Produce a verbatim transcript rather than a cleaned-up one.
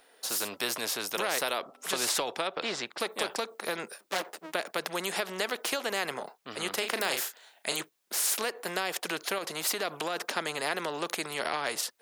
and businesses that right. are set up for Just this sole purpose. Easy, click, yeah. click, click, and but but but when you have never killed an animal mm-hmm. and you take, take a knife and you slit the knife through the throat and you see that blood coming, an animal look in your eyes,